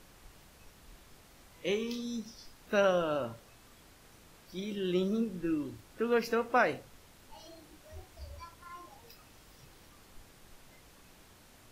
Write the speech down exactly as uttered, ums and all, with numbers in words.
Eita! Que lindo! Tu gostou, pai?